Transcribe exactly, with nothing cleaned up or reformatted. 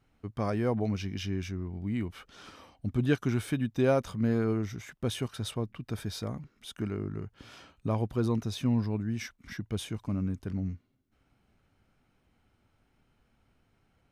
Par ailleurs, bon, j'ai, j'ai, je, oui, on peut dire que je fais du théâtre, mais euh, je ne suis pas sûr que ça soit tout à fait ça. Parce que le, le, la représentation aujourd'hui, je ne suis pas sûr qu'on en ait tellement...